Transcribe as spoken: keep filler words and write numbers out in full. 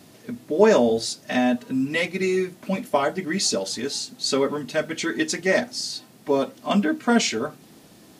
It boils at negative zero point five degrees Celsius, so at room temperature it's a gas. But under pressure,